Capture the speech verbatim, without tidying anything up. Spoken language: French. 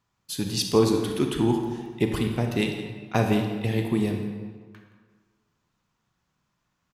se disposent tout autour et prient Pater, Ave et Requiem.